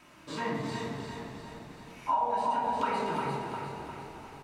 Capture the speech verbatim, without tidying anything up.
Since all this took place to